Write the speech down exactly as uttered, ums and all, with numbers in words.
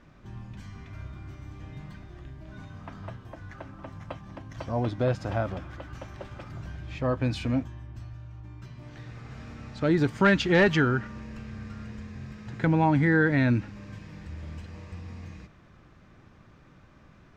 It's always best to have a sharp instrument. So I use a French edger to come along here and